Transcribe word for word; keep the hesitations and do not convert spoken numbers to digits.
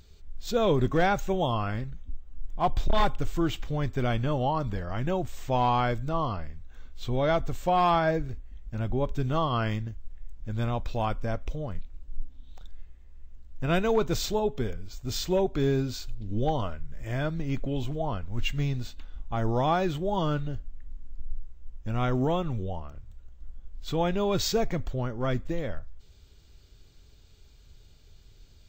So to graph the line, I'll plot the first point that I know on there. I know five, nine. So I got the five, and I go up to nine, and then I'll plot that point. And I know what the slope is. The slope is one. M equals one, which means I rise one, and I run one. So I know a second point right there.